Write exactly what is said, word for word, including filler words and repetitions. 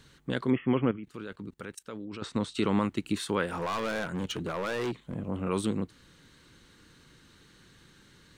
My ako my si môžeme vytvoriť akoby predstavu úžasnosti romantiky v svojej hlave a niečo ďalej, rozvinúť